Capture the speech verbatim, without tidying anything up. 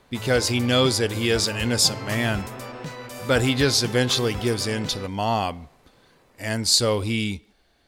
because he knows that he is an innocent man, but he just eventually gives in to the mob. And so he